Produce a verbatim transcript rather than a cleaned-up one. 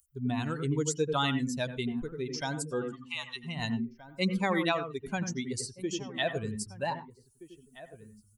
The manner in which the diamonds have been quickly transferred from hand to hand and carried out of the country is sufficient evidence of that.